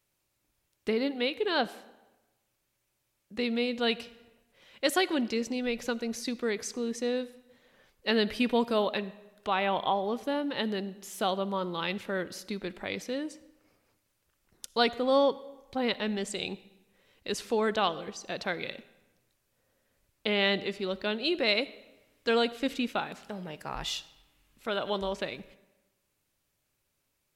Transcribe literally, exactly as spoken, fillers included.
They didn't make enough. They made like, it's like when Disney makes something super exclusive and then people go and buy out all of them and then sell them online for stupid prices. Like the little plant I'm missing is four dollars at Target. And if you look on eBay, they're like fifty-five dollars. Oh my gosh. For that one little thing.